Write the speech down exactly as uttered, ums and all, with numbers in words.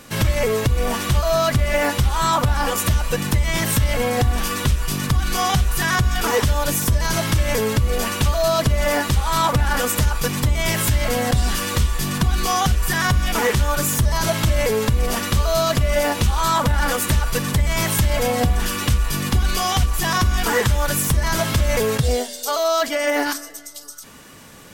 Oh yeah, alright, don't stop the dancing. One more time, we're gonna celebrate. Oh yeah, alright, don't stop the dancing. One more time, we're gonna celebrate. Oh yeah, alright, don't stop the dancing. One more time, we're gonna celebrate. Oh yeah.